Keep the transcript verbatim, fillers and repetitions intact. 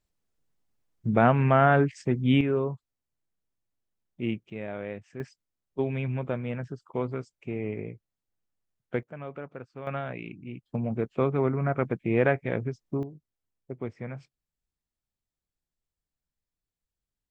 va mal seguido y que a veces tú mismo también haces cosas que afectan a otra persona y, y como que todo se vuelve una repetidera que a veces tú te cuestionas